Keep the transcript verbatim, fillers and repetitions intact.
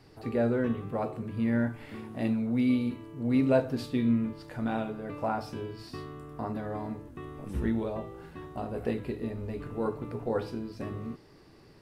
together and you brought them here, and we we let the students come out of their classes on their own free will, uh, that they could and they could work with the horses and